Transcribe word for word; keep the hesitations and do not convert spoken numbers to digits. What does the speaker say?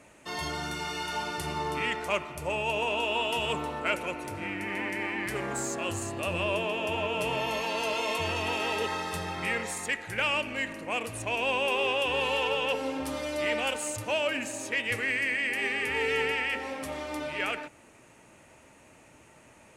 И как Бог этот мир создавал, мир стеклянных дворцов и морской синевы,